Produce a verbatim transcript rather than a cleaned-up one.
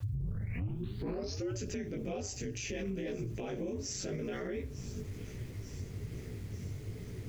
Start to take the bus to Chen Lian Bible Seminary.